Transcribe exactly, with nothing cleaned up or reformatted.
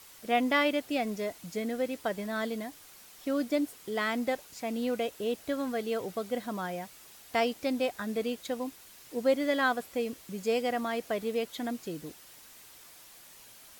രണ്ടായിരത്തി അഞ്ച് ജനുവരി പതിനാലിന് ഹ്യൂജൻസ് ലാൻഡർ ശനിയുടെ ഏറ്റവും വലിയ ഉപഗ്രഹമായ ടൈറ്റൻ്റെ അന്തരീക്ഷവും ഉപരിതലാവസ്ഥയും വിജയകരമായി പര്യവേക്ഷണം ചെയ്തു.